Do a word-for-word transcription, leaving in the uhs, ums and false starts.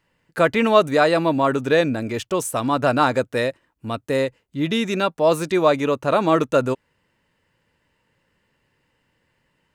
ಕಠಿಣ್ವಾದ್ ವ್ಯಾಯಾಮ ಮಾಡುದ್ರೆ ನಂಗೆಷ್ಟೋ ಸಮಾಧಾನ ಆಗತ್ತೆ ಮತ್ತೆ ಇಡೀ ದಿನ ಪಾಸಿಟಿವ್ ಆಗಿರೋ ಥರ ಮಾಡತ್ತದು.